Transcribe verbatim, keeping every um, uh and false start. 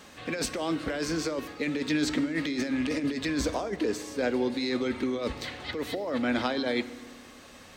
in a strong presence of indigenous communities and indigenous artists that will be able to uh, perform and highlight